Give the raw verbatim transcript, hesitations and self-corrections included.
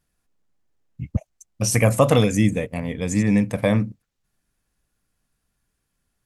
بس كانت فترة لذيذة، يعني لذيذ ان انت فاهم.